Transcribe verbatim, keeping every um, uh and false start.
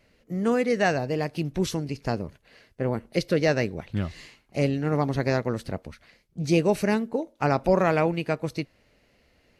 no heredada de la que impuso un dictador. Pero bueno, esto ya da igual. No, El, no nos vamos a quedar con los trapos. Llegó Franco, a la porra la única constitución